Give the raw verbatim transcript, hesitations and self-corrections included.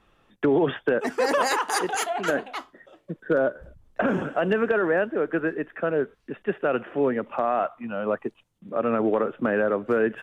doorstep. it's, you know, it's, uh, I never got around to it because it, it's kind of, it's just started falling apart, you know, like it's, I don't know what it's made out of, but it's